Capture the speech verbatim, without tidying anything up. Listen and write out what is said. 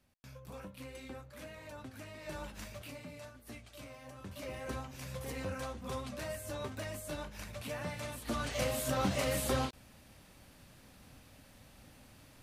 Porque yo creo, creo que yo te quiero, quiero. Te robo un beso, beso. ¿Qué harías con eso, eso?